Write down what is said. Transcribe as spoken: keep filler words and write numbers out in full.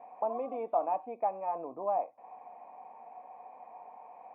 มันไม่ดีต่อหน้าที่การงานหนูด้วย